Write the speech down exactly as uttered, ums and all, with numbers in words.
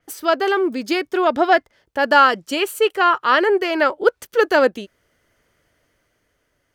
स्वदलं विजेतृ अभवत् तदा जेस्सिका आनन्देन उत्प्लुतवती।